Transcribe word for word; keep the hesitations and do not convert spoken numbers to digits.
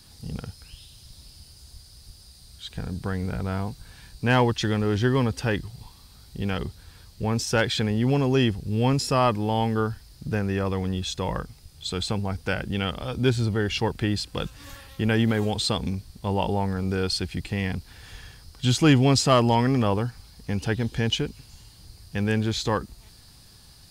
you know, just kind of bring that out. Now what you're going to do is you're going to take, you know, one section, and you want to leave one side longer than the other when you start. So something like that. You know, uh, this is a very short piece, but you know, you may want something a lot longer than this if you can. But just leave one side longer than another, and take and pinch it, and then just start